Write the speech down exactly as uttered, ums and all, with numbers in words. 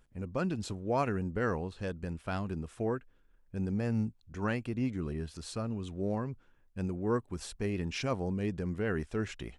An abundance of water in barrels had been found in the fort, and the men drank it eagerly as the sun was warm and the work with spade and shovel made them very thirsty.